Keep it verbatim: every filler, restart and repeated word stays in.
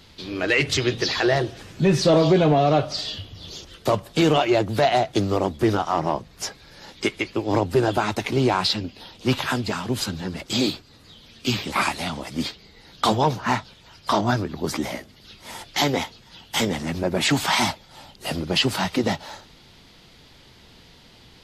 ما لقيتش بنت الحلال؟ لسه ربنا ما أرادش. طب ايه رأيك بقى ان ربنا أراد وربنا بعتك ليا عشان ليك عندي عروسة، انما ايه ايه الحلاوة دي؟ قوامها قوام الغزلان. انا انا لما بشوفها لما بشوفها كده